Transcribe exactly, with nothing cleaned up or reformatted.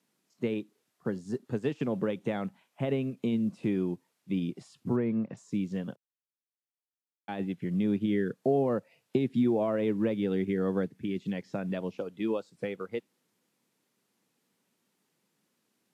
state pos- positional breakdown heading into the spring season. Guys, if you're new here or if you are a regular here over at the P H N X Sun Devil Show, do us a favor, hit